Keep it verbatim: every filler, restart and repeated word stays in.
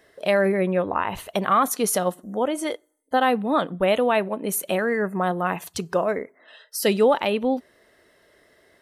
area in your life and ask yourself, what is it that I want? Where do I want this area of my life to go? So you're able